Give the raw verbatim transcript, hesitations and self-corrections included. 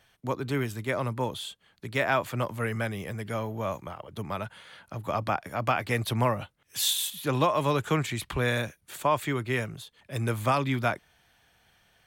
what they do is they get on a bus, they get out for not very many, and they go, well, no, it doesn't matter. I've got a bat, a bat again tomorrow. A lot of other countries play far fewer games, and they value that.